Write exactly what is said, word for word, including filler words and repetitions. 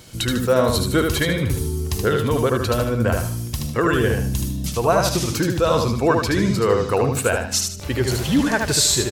two thousand fifteen, there's no better time than now. Hurry in. The last of the two thousand fourteens are going fast. Because if you have to sit